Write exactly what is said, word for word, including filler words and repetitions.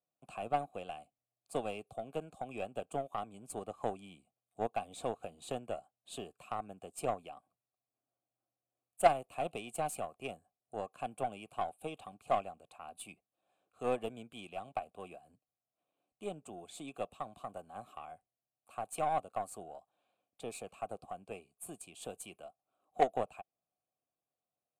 台湾回来，作为同根同源的中华民族的后裔，我感受很深的是他们的教养。在台北一家小店，我看中了一套非常漂亮的茶具，合人民币两百多元。店主是一个胖胖的男孩，他骄傲地告诉我，这是他的团队自己设计的，获过台